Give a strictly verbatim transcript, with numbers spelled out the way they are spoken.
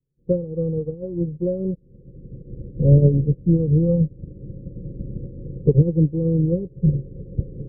sun, I don't know why it was blown. Uh, you can see it here. It hasn't blown yet.